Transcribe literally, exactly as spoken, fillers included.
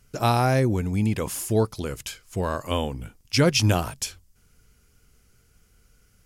I when we need a forklift for our own. Judge not.